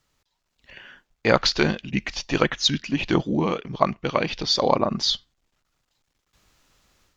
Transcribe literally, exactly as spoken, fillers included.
Ergste liegt direkt südlich der Ruhr im Randbereich des Sauerlands.